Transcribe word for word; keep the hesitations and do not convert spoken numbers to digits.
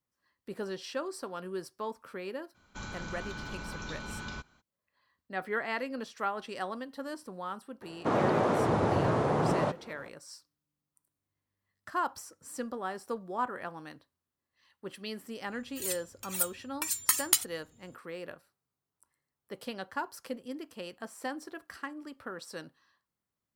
because it shows someone who is both creative and ready to take some risk. Now, if you're adding an astrology element to this, the wands would be Aries, Leo, or Sagittarius. Cups symbolize the water element, which means the energy is emotional, sensitive, and creative. The King of Cups can indicate a sensitive, kindly person